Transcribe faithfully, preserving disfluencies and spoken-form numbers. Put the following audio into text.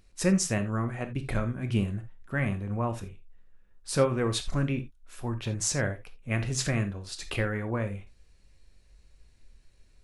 Since then, Rome had become again grand and wealthy, so there was plenty for Genseric and his Vandals to carry away.